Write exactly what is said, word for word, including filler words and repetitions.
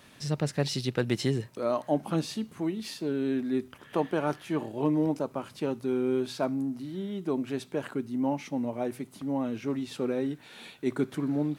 C'est ça, Pascal, si je dis pas de bêtises. Euh, en principe, oui. Les températures remontent à partir de samedi. Donc, j'espère que dimanche, on aura effectivement un joli soleil et que tout le monde